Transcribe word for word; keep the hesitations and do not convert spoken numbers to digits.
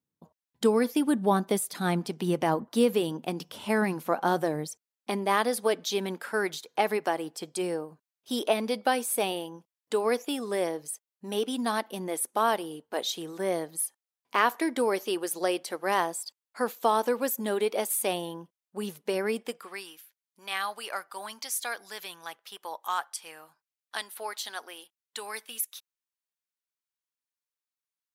Dorothy would want this time to be about giving and caring for others, and that is what Jim encouraged everybody to do. He ended by saying, "Dorothy lives, maybe not in this body, but she lives." After Dorothy was laid to rest, her father was noted as saying, "We've buried the grief. Now we are going to start living like people ought to." Unfortunately, Dorothy's